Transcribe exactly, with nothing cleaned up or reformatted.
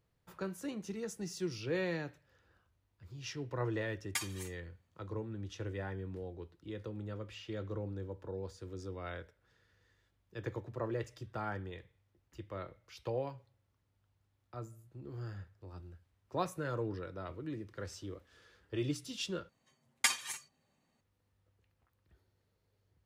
В конце интересный сюжет. Они еще управлять этими огромными червями могут. И это у меня вообще огромные вопросы вызывает. Это как управлять китами. Типа, что? А... Ладно. Классное оружие, да, выглядит красиво. Реалистично.